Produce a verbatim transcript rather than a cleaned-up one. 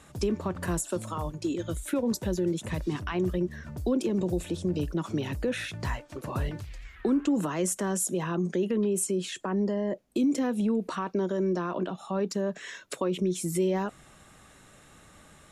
dem Podcast für Frauen, die ihre Führungspersönlichkeit mehr einbringen und ihren beruflichen Weg noch mehr gestalten wollen. Und du weißt das, wir haben regelmäßig spannende Interviewpartnerinnen da und auch heute freue ich mich sehr,